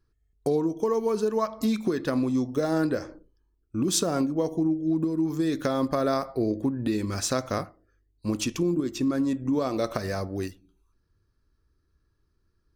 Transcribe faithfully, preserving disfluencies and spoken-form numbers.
Olukoloboze lwa Equator mu Uganda lusangibwa ku luguudo oluva e Kampala okudda e Masaka mu kitundu ekimanyiddwa nga Kayabwe.